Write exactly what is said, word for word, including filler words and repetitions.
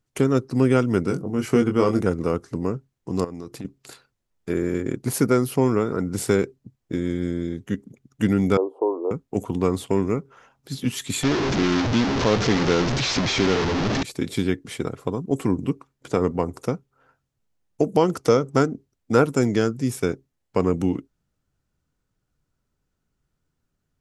Ken aklıma gelmedi ama şöyle bir anı geldi aklıma. Onu anlatayım. Ee, liseden sonra, hani lise e, gü- gününden sonra, okuldan sonra biz üç kişi e, bir parka giderdik. İşte bir şeyler alırdık, işte içecek bir şeyler falan. Otururduk bir tane bankta. O bankta ben nereden geldiyse bana bu